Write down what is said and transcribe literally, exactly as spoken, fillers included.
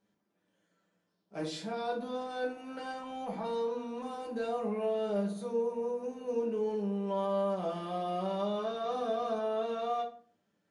أشهد أن محمدا رسول الله